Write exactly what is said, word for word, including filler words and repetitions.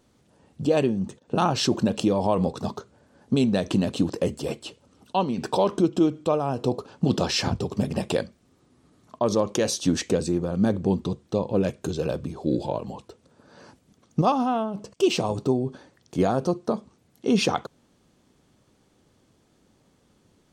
Gyerünk, lássuk neki a halmoknak. Mindenkinek jut egy-egy. Amint karkötőt találtok, mutassátok meg nekem. Azzal kesztyűs kezével megbontotta a legközelebbi hóhalmot. Na hát, kis autó, kiáltotta, és zsák.